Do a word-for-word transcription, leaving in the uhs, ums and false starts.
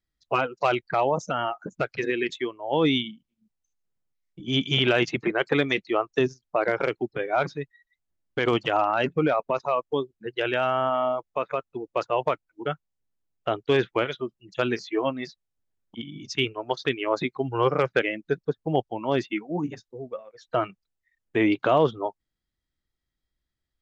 Fal- Falcao hasta, hasta que se lesionó y, y, y la disciplina que le metió antes para recuperarse, pero ya eso le ha pasado, pues, ya le ha pasado, pasado factura, tanto esfuerzos, muchas lesiones, y sí, no hemos tenido así como unos referentes, pues como para uno decir, uy, estos jugadores tan dedicados, no.